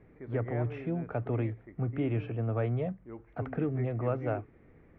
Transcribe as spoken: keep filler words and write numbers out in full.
я получил, который мы пережили на войне, открыл мне глаза.